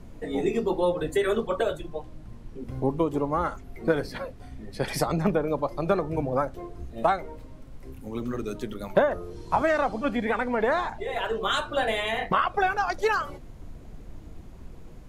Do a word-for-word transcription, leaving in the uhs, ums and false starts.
எதுக்கு இப்ப கோவப்படு? சரி வந்து பொட்டை வச்சிருப்போம். பொட்டு வச்சிருமா? சரி சரி சந்தனம் தருங்கப்பா. சந்தன குங்குமம் தான் தாங்க. உங்களுக்கு முன்னாடி வச்சிட்டு இருக்கான். ஏய் அவன் யாரா பொட்டு வச்சிட்டு இருக்க? கணக்கு மாடியா? ஏய் அது மாப்பிளனே. மாப்பிள ஏன்டா வைக்கிறான்?